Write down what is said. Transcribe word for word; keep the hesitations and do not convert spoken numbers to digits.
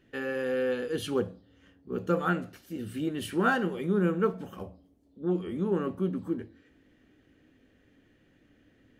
أسود. وطبعا في نسوان وعيونهم نفخة وعيونه كده كده.